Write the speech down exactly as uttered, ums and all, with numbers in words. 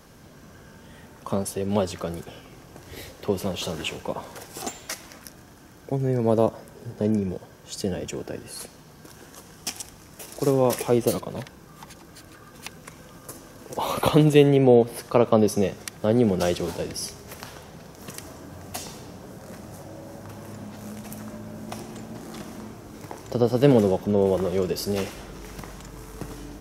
完成間近に倒産したんでしょうか。この辺はまだ何もしてない状態です。これは灰皿かな。完全にもうすっからかんですね。何もない状態です。ただ建物はこのままのようですね。